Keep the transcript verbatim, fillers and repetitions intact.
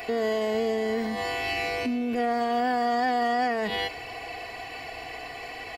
गा